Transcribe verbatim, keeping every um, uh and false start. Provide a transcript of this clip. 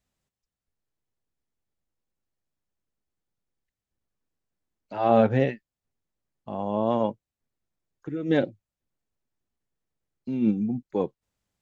아, 회. 어, 그러면, 음, 문법.